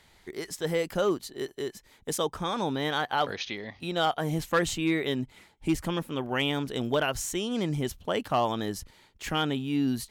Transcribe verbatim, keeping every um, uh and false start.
It's the head coach. It, it's it's O'Connell, man. I, I first year, you know, his first year, and he's coming from the Rams. And what I've seen in his play calling is trying to use